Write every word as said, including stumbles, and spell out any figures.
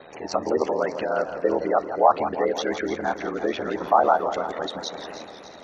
It's unbelievable. Like uh, they will be up walking the day of surgery even after revision or even bilateral joint replacements.